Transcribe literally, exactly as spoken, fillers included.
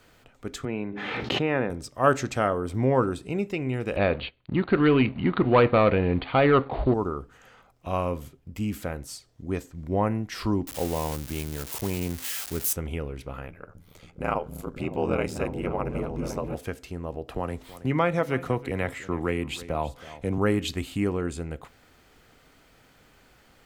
between cannons, archer towers, mortars, anything near the edge. You could really, you could wipe out an entire quarter of defense with one troop alone being your queen with some healers behind her. Now, for people that I said you want to be at least level fifteen, level twenty, you might have to cook an extra rage spell and rage the healers in the